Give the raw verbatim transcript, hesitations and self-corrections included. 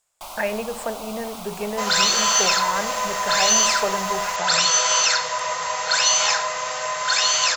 Einige von ihnen beginnen wie im Koran mit geheimnisvollen Buchstaben.